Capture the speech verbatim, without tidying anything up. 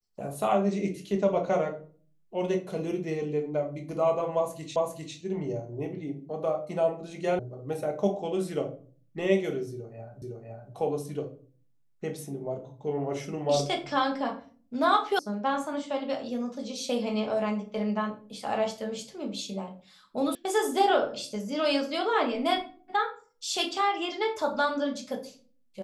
Yani sadece etikete bakarak oradaki kalori değerlerinden bir gıdadan vazgeç vazgeçilir mi yani? Ne bileyim. O da inandırıcı gelmiyor. Mesela Coca-Cola Zero. Neye göre Zero yani? Zero yani. Cola Zero. Hepsinin var. Coca-Cola var. Şunun var. İşte kanka ne yapıyorsun? Ben sana şöyle bir yanıltıcı şey hani öğrendiklerimden işte araştırmıştım ya bir şeyler. Onu mesela zero işte zero yazıyorlar ya neden? Şeker yerine tatlandırıcı katıyor.